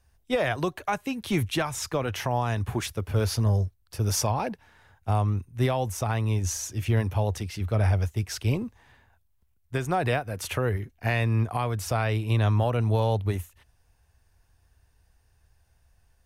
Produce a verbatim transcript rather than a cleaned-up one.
Yeah, look, I think you've just got to try and push the personal to the side. Um, the old saying is, if you're in politics, you've got to have a thick skin. There's no doubt that's true. And I would say in a modern world with